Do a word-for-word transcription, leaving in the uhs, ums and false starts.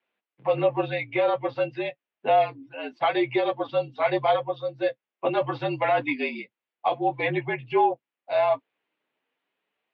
पंद्रह परसेंट ग्यारह परसेंट से साढ़े ग्यारह परसेंट साढ़े बारह परसेंट से पंद्रह परसेंट बढ़ा दी गई है। अब वो बेनिफिट जो